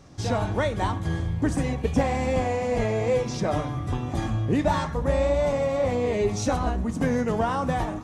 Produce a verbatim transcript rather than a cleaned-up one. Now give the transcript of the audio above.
Rain now, precipitation, evaporation. We spin around and